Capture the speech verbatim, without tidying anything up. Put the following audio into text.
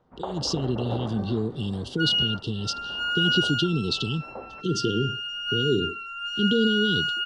Very excited to have him here on our first podcast. Thank you for joining us, John. Thanks, Gary. How are you? I'm doing all right.